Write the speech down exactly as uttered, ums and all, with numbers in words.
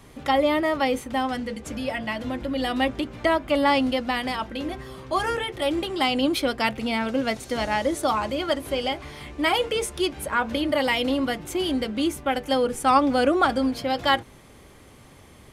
கல்யாண வயசு தான் வந்துடுச்சுடி அண்ட் அது மட்டும் இல்லாமல் டிக்டாக் எல்லாம் இங்கே பேனு அப்படின்னு ஒரு ஒரு ட்ரெண்டிங் லைனையும் சிவகார்த்திகேயன் அவர்கள் வச்சுட்டு வராரு. ஸோ அதே வரிசையில் நைன்டிஸ் கிட்ஸ் அப்படின்ற லைனையும் வச்சு இந்த பீஸ் படத்தில் ஒரு சாங் வரும். அதுவும் சிவகார்த்தி